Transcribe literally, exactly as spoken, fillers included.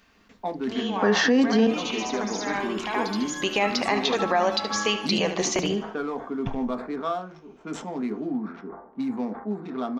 began to enter the relative safety of the city.